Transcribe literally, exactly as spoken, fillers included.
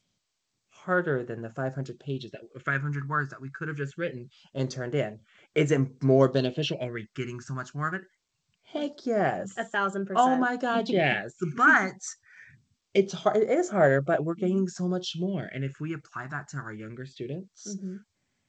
harder than the five hundred pages that or five hundred words that we could have just written and turned in. Is it more beneficial? Are we getting so much more of it? Heck yes. A thousand percent. Oh my God, yes. But it's hard. It is harder, but we're gaining so much more. And if we apply that to our younger students, mm-hmm.